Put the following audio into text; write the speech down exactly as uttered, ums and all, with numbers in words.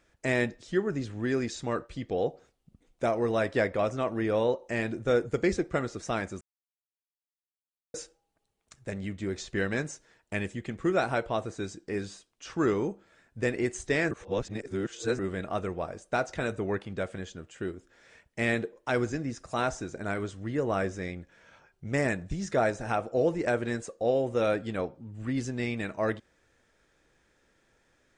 And here were these really smart people that were like, yeah, God's not real. And the, the basic premise of science is this. Then you do experiments. And if you can prove that hypothesis is true, then it stands proven otherwise. That's kind of the working definition of truth. And I was in these classes and I was realizing, man, these guys have all the evidence, all the, you know, reasoning and argument.